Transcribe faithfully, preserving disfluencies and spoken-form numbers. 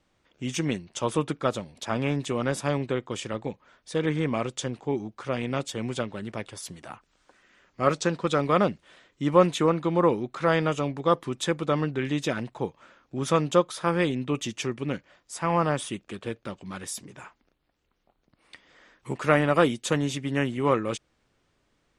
이주민, 저소득가정, 장애인 지원에 사용될 것이라고 세르히 마르첸코 우크라이나 재무장관이 밝혔습니다. 마르첸코 장관은 이번 지원금으로 우크라이나 정부가 부채 부담을 늘리지 않고 우선적 사회 인도 지출분을 상환할 수 있게 됐다고 말했습니다. 우크라이나가 이천이십이 년 이월 러시